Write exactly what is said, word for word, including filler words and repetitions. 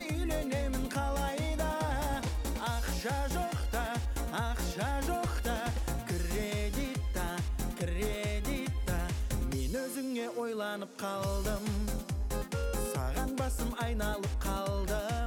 үйленемін қалайда. Ақша жоқта, ақша жоқта, кредитта, кредитта. Мен өзіңе ойланып қалдым, саған басым айналып қалды.